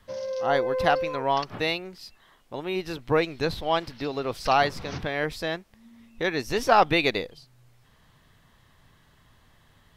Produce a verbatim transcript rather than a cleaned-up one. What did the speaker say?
Alright, we're tapping the wrong things. But let me just bring this one to do a little size comparison. Here it is. This is how big it is.